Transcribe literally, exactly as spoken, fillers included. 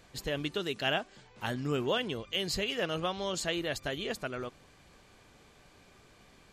este ámbito de cara al nuevo año. Enseguida nos vamos a ir hasta allí, hasta la localidad